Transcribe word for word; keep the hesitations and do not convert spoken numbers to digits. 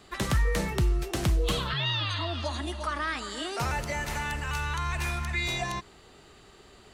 बहनी कराई।